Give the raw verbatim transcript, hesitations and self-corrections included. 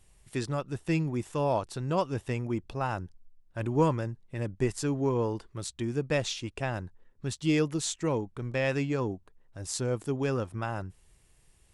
Life is not the thing we thought, and not the thing we plan, and woman in a bitter world must do the best she can, must yield the stroke and bear the yoke, and serve the will of man.